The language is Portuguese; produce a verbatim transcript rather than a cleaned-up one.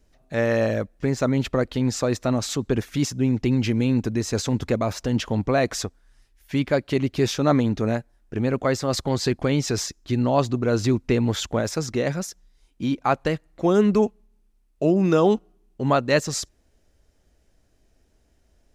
é, principalmente para quem só está na superfície do entendimento desse assunto que é bastante complexo, fica aquele questionamento, né? Primeiro, quais são as consequências que nós do Brasil temos com essas guerras e até quando ou não uma dessas